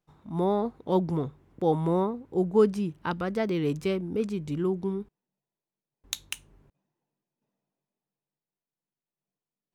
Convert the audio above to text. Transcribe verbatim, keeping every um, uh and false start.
mọ́ ọgbọ̀n pọ̀ mọ́ ogójì, àbájáde rẹ̀ jẹ́ méjìdínlógún.